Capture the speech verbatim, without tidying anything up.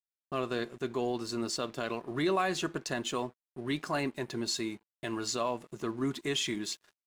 a lot of the, the gold is in the subtitle. Realize your potential, reclaim intimacy, and resolve the root issues